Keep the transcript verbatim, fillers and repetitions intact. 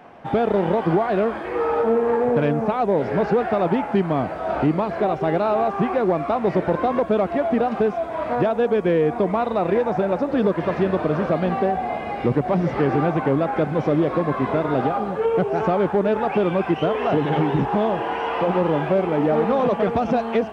Perros Rottweiler, trenzados, no suelta a la víctima. Y Máscara Sagrada sigue aguantando, soportando, pero aquí el Tirantes ya debe de tomar las riendas en el asunto y lo que está haciendo precisamente. Lo que pasa es que se me hace que Black Cat no sabía cómo quitarla ya. Sabe ponerla, pero no quitarla. Se le olvidó cómo romper la llave. No, lo que pasa es